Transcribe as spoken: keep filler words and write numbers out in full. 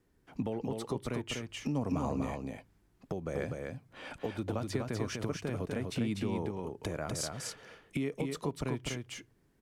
Bol ocko preč, preč normálne. normálne. Po B, od dvadsiateho štvrtého tretieho do teraz je ocko preč